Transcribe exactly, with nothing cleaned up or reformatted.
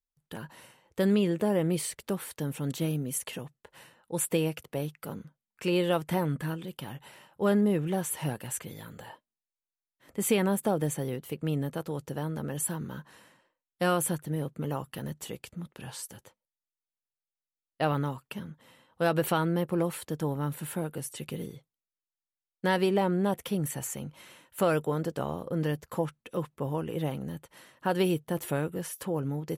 borta, den mildare myskdoften från Jamies kropp och stekt bacon, klirr av tändtallrikar och en mulas höga skriande. Det senaste av dessa ljud fick minnet att återvända med detsamma. Jag satte mig upp med lakanet tryckt mot bröstet. Jag var naken och jag befann mig på loftet ovanför Fergus tryckeri. När vi lämnat King's Hessing föregående dag under ett kort uppehåll i regnet hade vi hittat Fergus tålmodigt